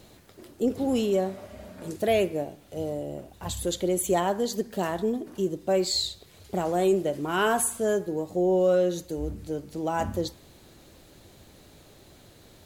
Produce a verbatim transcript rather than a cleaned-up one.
incluía entrega uh, às pessoas carenciadas de carne e de peixe, para além da massa, do arroz, do, de, de latas.